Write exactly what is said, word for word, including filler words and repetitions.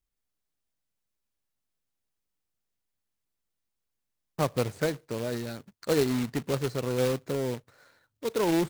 Ah, perfecto, vaya. Oye, y tipo has desarrollado otro, otro gusto